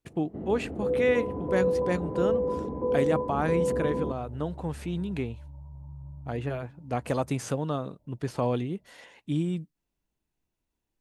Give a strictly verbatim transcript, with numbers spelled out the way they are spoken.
Tipo, oxe, por quê? Tipo, pergun- se perguntando. Aí ele apaga e escreve lá, não confie em ninguém. Aí já dá aquela atenção na- no pessoal ali. E